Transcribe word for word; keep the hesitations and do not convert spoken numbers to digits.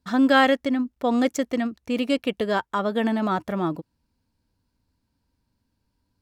അഹങ്കാരത്തിനും പൊങ്ങച്ചത്തിനും തിരികെ കിട്ടുക അവഗണന മാത്രമാകും